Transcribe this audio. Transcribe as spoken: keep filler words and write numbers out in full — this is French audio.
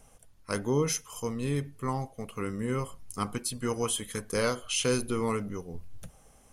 À gauche, premier plan contre le mur, un petit bureau secrétaire, chaise devant le bureau.